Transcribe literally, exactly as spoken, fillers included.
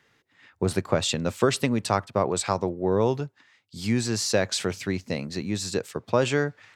was the question. The first thing we talked about was how the world uses sex for three things. It uses it for pleasure,